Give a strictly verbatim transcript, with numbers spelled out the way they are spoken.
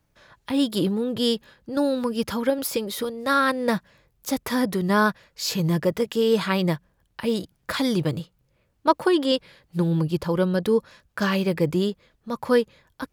ꯑꯩꯒꯤ ꯏꯃꯨꯡꯒꯤ ꯅꯣꯡꯃꯒꯤ ꯊꯧꯔꯝꯁꯤꯡꯁꯨ ꯅꯥꯟꯅ ꯆꯠꯊꯗꯨꯅ ꯁꯦꯟꯅꯒꯗꯒꯦ ꯍꯥꯏꯅ ꯑꯩ ꯈꯜꯂꯤꯕꯅꯤ꯫ ꯃꯈꯣꯏꯒꯤ ꯅꯣꯡꯃꯒꯤ ꯊꯧꯔꯝ ꯑꯗꯨ ꯀꯥꯏꯔꯒꯗꯤ ꯃꯈꯣꯏ